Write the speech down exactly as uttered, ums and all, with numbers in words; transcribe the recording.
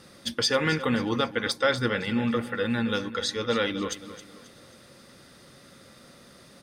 Especialment coneguda per estar esdevenint un referent en l'educació de la il·lustració.